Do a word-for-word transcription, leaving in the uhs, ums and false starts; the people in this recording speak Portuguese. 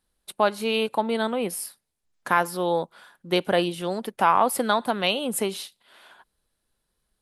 gente pode ir combinando isso. Caso dê pra ir junto e tal. Se não, também, vocês.